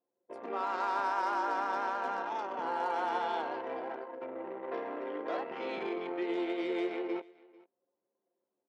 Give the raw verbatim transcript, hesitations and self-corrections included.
Smile, lucky day.